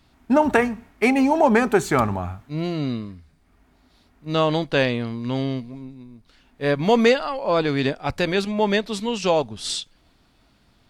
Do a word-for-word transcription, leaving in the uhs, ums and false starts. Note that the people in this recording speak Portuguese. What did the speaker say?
Não tem. Em nenhum momento esse ano, Marra. Hum. Não, não tenho. Não... É, momen... Olha, William, até mesmo momentos nos jogos.